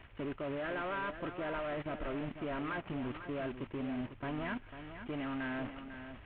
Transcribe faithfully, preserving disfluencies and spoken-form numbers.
Histórico de Álava, porque Álava es la provincia más industrial que tiene en España, tiene unas